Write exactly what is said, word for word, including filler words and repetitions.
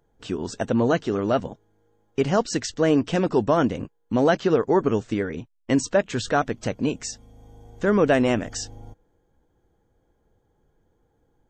molecules at the molecular level. It helps explain chemical bonding, molecular orbital theory, and spectroscopic techniques. Thermodynamics.